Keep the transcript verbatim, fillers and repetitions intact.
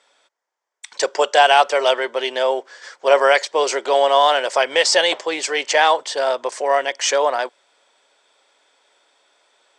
to put that out there, let everybody know whatever expos are going on. And if I miss any, please reach out uh, before our next show, and I